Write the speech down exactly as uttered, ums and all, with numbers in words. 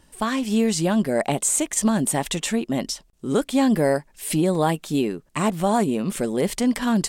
Five years younger at six months after treatment. Look younger, feel like you. Add volume for lift and contour.